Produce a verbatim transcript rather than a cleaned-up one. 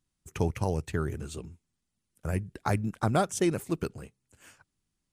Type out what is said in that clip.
of totalitarianism. And I, I, I'm not saying it flippantly.